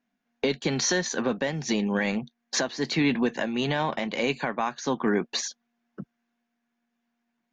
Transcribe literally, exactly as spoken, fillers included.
It consists of a benzene ring substituted with amino and A-carboxyl groups.